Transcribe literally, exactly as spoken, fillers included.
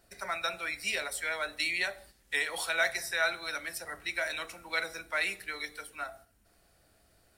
está mandando hoy día la ciudad de Valdivia. Eh, ojalá que sea algo que también se replica en otros lugares del país. Creo que esto es una